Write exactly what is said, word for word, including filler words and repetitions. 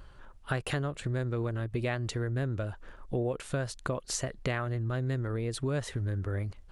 I cannot remember when I began to remember, or what first got set down in my memory as worth remembering.